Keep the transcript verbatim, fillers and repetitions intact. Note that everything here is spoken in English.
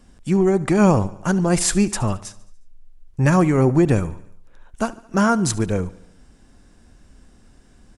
You were a girl and my sweetheart. Now you're a widow. That man's widow.